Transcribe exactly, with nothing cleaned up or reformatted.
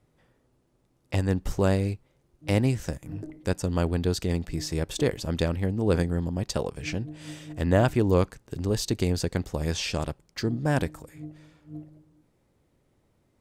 and then play anything that's on my Windows gaming P C upstairs. I'm down here in the living room on my television, and now if you look, the list of games I can play has shot up dramatically.